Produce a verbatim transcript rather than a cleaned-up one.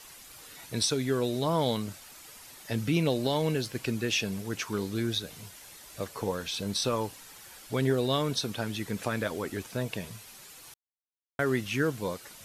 And so you're alone, and being alone is the condition which we're losing, of course. And so when you're alone, sometimes you can find out what you're thinking. I read your book,